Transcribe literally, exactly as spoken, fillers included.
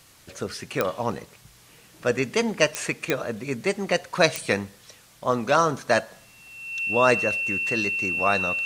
so secure on it. But it didn't get secure, it didn't get questioned on grounds that why just utility, why not